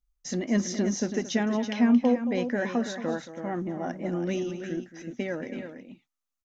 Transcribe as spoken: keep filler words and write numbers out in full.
is an instance of the general Campbell-Baker-Hausdorff formula in Lie group theory.